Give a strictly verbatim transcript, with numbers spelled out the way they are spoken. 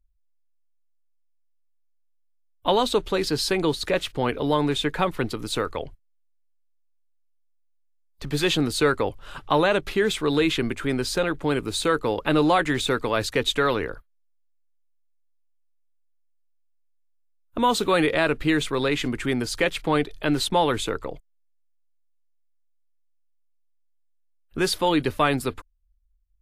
I'll also place a single sketch point along the circumference of the circle. To position the circle, I'll add a Pierce relation between the center point of the circle and the larger circle I sketched earlier. I'm also going to add a Pierce relation between the sketch point and the smaller circle. This fully defines the